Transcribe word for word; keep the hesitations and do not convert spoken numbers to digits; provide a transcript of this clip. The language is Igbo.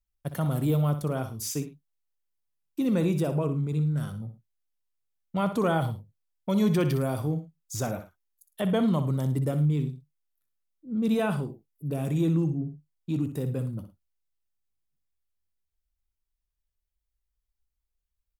aka ma rie nwa atụrụ ahụ sị, gịnị mere i ji agbarụ mmiri m na-aṅụ? Nwa atụrụ ahụ, onye ụjọ jụrụ ahụ, zara, ebe m nọ bụ na ndịda mmiri. Mmiri ahụ ga-arị elu ugwu irute ebe m nọ.